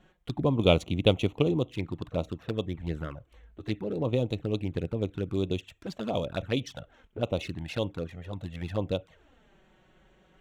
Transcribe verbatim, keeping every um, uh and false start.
Tu Kuba Mrugalski, witam Cię w kolejnym odcinku podcastu Przewodnik w Nieznane. Do tej pory omawiałem technologie internetowe, które były dość przestarzałe, archaiczne. Lata siedemdziesiąte, osiemdziesiąte, dziewięćdziesiąte.